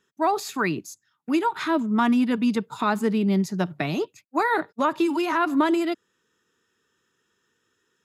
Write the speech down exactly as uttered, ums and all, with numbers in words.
Groceries. We don't have money to be depositing into the bank. We're lucky we have money to